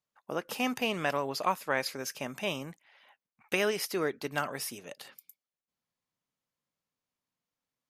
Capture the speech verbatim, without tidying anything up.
While a campaign medal was authorized for this campaign, Baillie Stewart did not receive it.